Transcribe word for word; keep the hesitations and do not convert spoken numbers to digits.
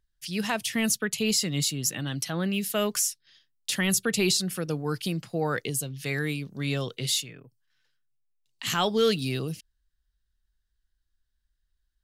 If you have transportation issues, and I'm telling you folks, transportation for the working poor is a very real issue. How will you,